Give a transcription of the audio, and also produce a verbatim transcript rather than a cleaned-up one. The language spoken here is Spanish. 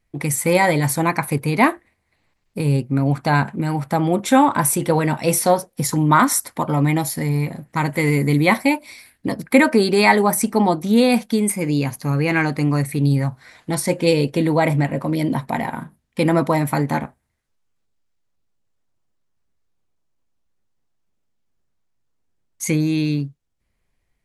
que sea de la zona cafetera. Eh, me gusta, me gusta mucho, así que bueno, eso es un must, por lo menos eh, parte de- del viaje. No- creo que iré algo así como diez quince días, todavía no lo tengo definido. No sé qué, qué lugares me recomiendas para que no me pueden faltar. Sí.